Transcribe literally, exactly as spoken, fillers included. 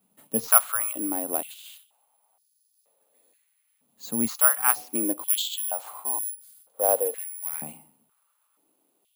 the suffering in my life. So we start asking the question of who rather than why.